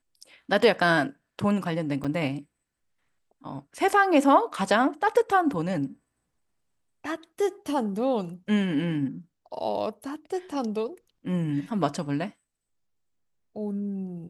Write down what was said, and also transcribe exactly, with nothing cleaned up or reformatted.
나도 약간 돈 관련된 건데, 어, 세상에서 가장 따뜻한 돈은, 따뜻한 돈. 음, 음, 어, 따뜻한 돈? 음, 한번 맞춰볼래? 온,